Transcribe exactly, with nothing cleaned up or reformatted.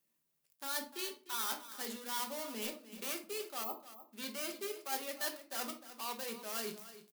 सांची आ खजुराहो में बेसी क विदेशी पर्यटक सब अबैत अछि।